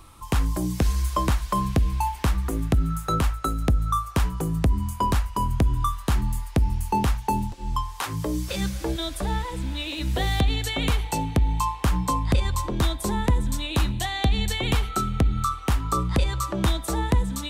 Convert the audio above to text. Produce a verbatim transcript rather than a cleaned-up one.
Hypnotize me, baby. Hypnotize me.